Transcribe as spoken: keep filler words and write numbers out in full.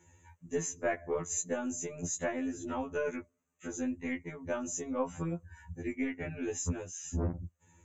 This backwards dancing style is now the representative dancing of reggaeton listeners.